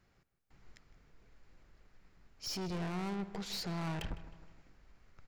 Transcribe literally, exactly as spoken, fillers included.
сериал гусар